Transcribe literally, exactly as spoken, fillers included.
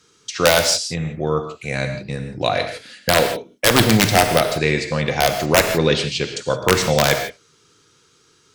stress in work and in life. Now, everything we talk about today is going to have direct relationship to our personal life,